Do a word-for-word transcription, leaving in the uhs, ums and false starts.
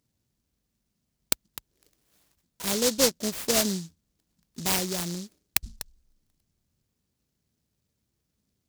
Alobokufem bayami.